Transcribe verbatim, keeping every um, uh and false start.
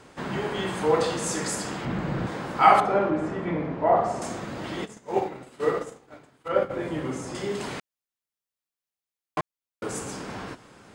U B forty sixty. After receiving the box, please open it first, and the first thing you will see